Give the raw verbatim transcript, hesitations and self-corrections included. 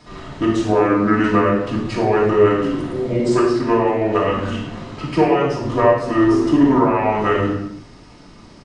That's why I really like to join the whole festival and to join some classes, tour around and